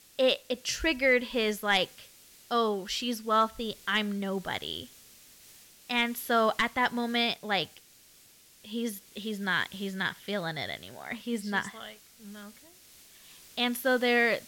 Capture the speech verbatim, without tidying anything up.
it, it triggered his, like, oh, she's wealthy, I'm nobody. And so at that moment, like, he's he's not he's not feeling it anymore. He's it's not just like, okay. And so they're